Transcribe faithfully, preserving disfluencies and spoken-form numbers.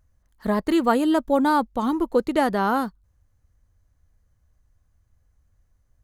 ராத்திரி வயல்ல போனா பாம்பு கொத்திடாதா?